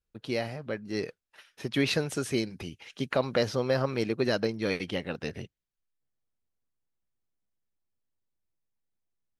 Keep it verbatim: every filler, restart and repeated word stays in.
किया है, बट ये सिचुएशन से सेम थी कि कम पैसों में हम मेले को ज्यादा एंजॉय किया करते थे।